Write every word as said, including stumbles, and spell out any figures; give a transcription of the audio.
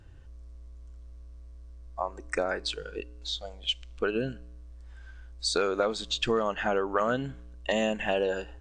on the guides, right? So I can just put it in. So that was a tutorial on how to run and how to